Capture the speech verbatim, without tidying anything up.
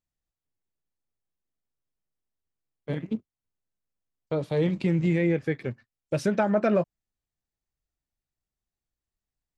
فاهمني؟ ف- فيمكن دي هي الفكره. بس انت عامه لو